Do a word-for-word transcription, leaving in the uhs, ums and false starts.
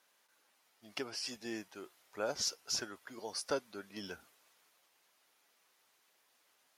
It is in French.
D'une capacité de places, c'est le plus grand stade de l'île.